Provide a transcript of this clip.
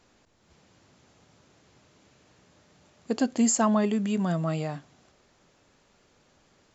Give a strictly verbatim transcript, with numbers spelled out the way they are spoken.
это ты самая любимая моя